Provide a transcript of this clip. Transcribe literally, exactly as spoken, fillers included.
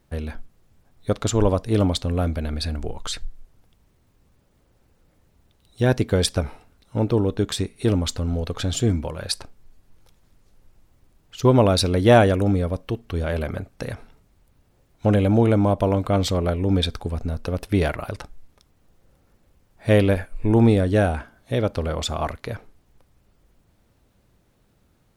jotka sulavat ilmaston lämpenemisen vuoksi. Jäätiköistä on tullut yksi ilmastonmuutoksen symboleista. Suomalaiselle jää ja lumi ovat tuttuja elementtejä. Monille muille maapallon kansoille lumiset kuvat näyttävät vierailta. Heille lumi ja jää eivät ole osa arkea.